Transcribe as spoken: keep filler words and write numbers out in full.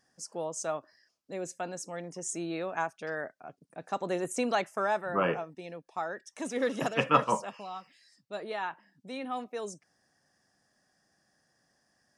school. So it was fun this morning to see you after a, a couple days. It seemed like forever right. of being apart because we were together for so long. But yeah, being home feels